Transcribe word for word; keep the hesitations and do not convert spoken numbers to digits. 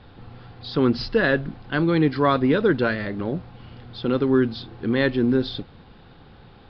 So instead, I'm going to draw the other diagonal. So in other words, imagine this